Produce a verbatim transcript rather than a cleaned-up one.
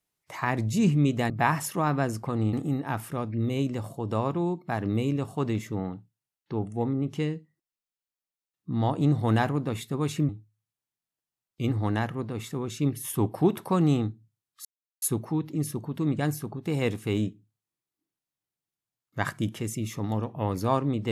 ترجیح میدن بحث رو عوض کنین. این افراد میل خدا رو بر میل خودشون. دوم اینی که ما این هنر رو داشته باشیم این هنر رو داشته باشیم سکوت کنیم. سکوت، این سکوت رو میگن سکوت حرفه‌ای. وقتی کسی شما رو آزار میده